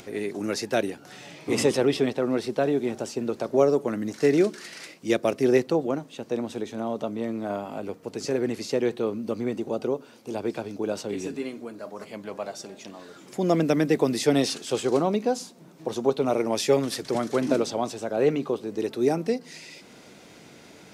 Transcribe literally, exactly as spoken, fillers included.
eh, universitaria. Es el Servicio de Bienestar Universitario quien está haciendo este acuerdo con el Ministerio y a partir de esto, bueno, ya tenemos seleccionado también a, a los potenciales beneficiarios de este dos mil veinticuatro de las becas vinculadas a vivienda. ¿Qué se tiene en cuenta, por ejemplo, para seleccionarlos? Fundamentalmente condiciones socioeconómicas, por supuesto en la renovación se toma en cuenta los avances académicos de, del estudiante